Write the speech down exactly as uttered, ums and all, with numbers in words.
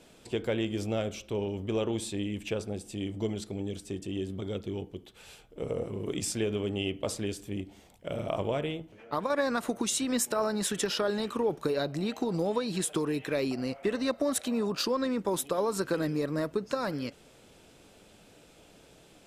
Все коллеги знают, что в Беларуси и, в частности, в Гомельском университете есть богатый опыт исследований последствий аварий. Авария на Фукусиме стала несуцяшальной кропкой адліку новой истории краины. Перед японскими учеными повстало закономерное пытание.